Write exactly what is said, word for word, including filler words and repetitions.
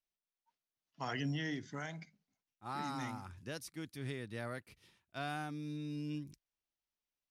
I can hear you, Frank. Ah, that's good to hear, Derek. Um,